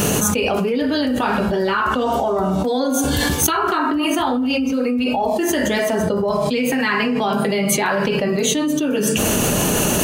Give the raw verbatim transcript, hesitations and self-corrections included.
stay available in front of the laptop or on calls. Some companies are only including the office address as the workplace and adding confidentiality conditions to restrict